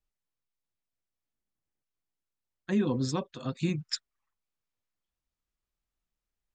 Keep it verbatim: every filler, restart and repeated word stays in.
ايوه بالظبط اكيد.